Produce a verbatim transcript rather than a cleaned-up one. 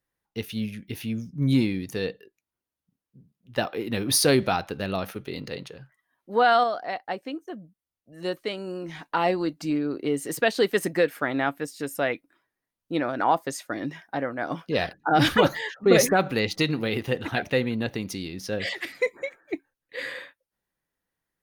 if you if you knew that that, you know, it was so bad that their life would be in danger? Well, I I think the the thing I would do is especially if it's a good friend, now if it's just like, you know, an office friend, I don't know. Yeah. Uh, Well, we but established, didn't we, that, like, they mean nothing to you, so